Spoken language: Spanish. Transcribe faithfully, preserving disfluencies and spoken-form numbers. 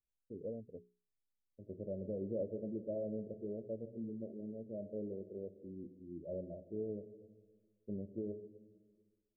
Sí, eran tres. Entonces realmente ahí se hace complicado mientras que vos estás respondiendo uno, se van por el otro, así, y además que tenés que